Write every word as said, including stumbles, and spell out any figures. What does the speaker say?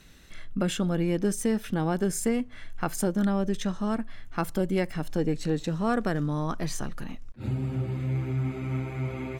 با شماره دو صفر نود و سه هفتصد و نود و چهار هفتاد و یک هفتاد و یک چهل و چهار برای ما ارسال کنید.